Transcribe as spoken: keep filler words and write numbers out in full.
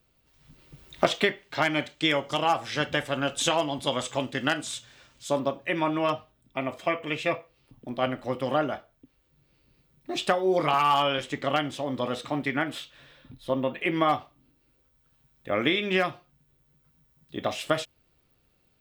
Es gibt keine geografische Definition unseres Kontinents, sondern immer nur eine volkliche und eine kulturelle. Nicht der Ural ist die Grenze unseres Kontinents, sondern immer der Linie, die das West